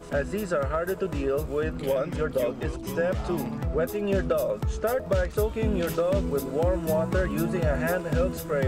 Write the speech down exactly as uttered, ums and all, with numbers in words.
as these are harder to deal with once your dog is step two. Wetting your dog. Start by soaking your dog with warm water using a handheld spray.